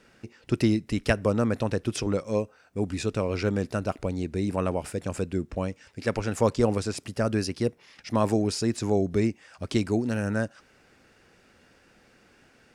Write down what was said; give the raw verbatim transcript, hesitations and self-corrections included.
Tous tes, tes quatre bonhommes, mettons, t'es tous sur le A, ben, oublie ça, tu n'auras jamais le temps de repogner B. Ils vont l'avoir fait, ils ont fait deux points. Fait que la prochaine fois, OK, on va se splitter en deux équipes. Je m'en vais au C, tu vas au B. OK, go, non, non, non.